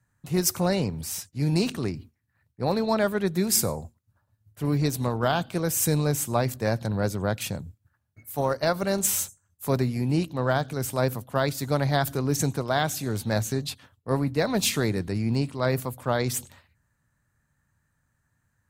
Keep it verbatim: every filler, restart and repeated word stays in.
his claims uniquely, the only one ever to do so, through his miraculous, sinless life, death, and resurrection. For evidence for the unique, miraculous life of Christ, you're going to have to listen to last year's message where we demonstrated the unique life of Christ